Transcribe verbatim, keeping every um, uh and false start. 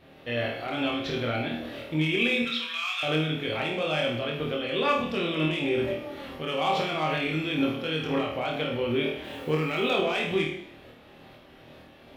அரங்கு அமைச்சிருக்கிறாங்க. இங்கே இல்லைன்னு சொல்லாத அளவிற்கு ஐம்பதாயிரம் தலைப்புகள் எல்லா புத்தகங்களுமே இங்கே இருக்குது. ஒரு வாசகனாக இருந்து இந்த புத்தக திருவிழா பார்க்கிற போது ஒரு நல்ல வாய்ப்பு